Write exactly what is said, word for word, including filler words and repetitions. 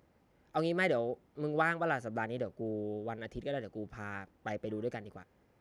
เอางี้ไหมเดี๋ยวมึงว่างเวลาสัปดาห์นี้เดี๋ยวกูวันอาทิตย์ก็ได้เดี๋ยวกูพาไปไปดูด้วยกันดีกว่า